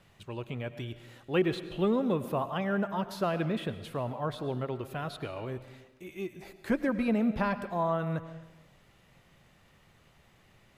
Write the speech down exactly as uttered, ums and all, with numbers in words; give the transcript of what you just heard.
We're looking at the latest plume of uh, iron oxide emissions from ArcelorMittal Dofasco. It, it, could there be an impact on